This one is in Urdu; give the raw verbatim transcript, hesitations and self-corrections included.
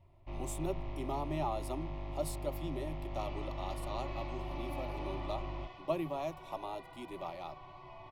مسند امام اعظم حصکفی میں کتاب الآثار ابو حنیفہ رحمہ اللہ بروایت حماد کی روایات